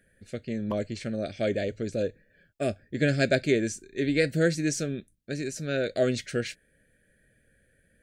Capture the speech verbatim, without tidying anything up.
fucking Mikey's trying to like hide April. He's like, oh, you're gonna hide back here. This if you get Percy, there's some, there's some uh, orange crush.